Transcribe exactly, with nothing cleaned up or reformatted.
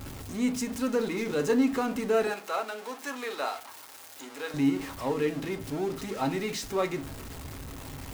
ಈ ಚಿತ್ರದಲ್ಲಿ ರಜನಿಕಾಂತ್ ಇದ್ದಾರೆ ಅಂತ ನಂಗೆ ಗೊತ್ತಿರಲಿಲ್ಲ. ಇದರಲ್ಲಿ ಅವ್ರ ಎಂಟ್ರಿ ಪೂರ್ತಿ ಅನಿರೀಕ್ಷಿತವಾಗಿತ್ತು.